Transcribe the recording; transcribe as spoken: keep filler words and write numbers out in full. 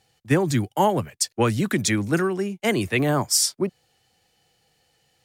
They'll do all of it, while you can do literally anything else.